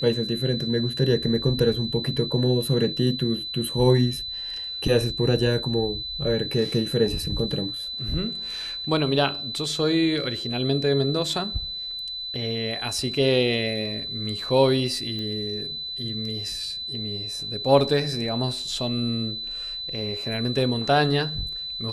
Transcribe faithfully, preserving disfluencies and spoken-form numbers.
países diferentes. Me gustaría que me contaras un poquito como sobre ti, tus, tus hobbies, qué haces por allá, como a ver qué, qué diferencias encontramos. Ujú. Bueno, mira, yo soy originalmente de Mendoza, eh, así que mis hobbies y, y mis, y mis deportes, digamos, son eh, generalmente de montaña. Me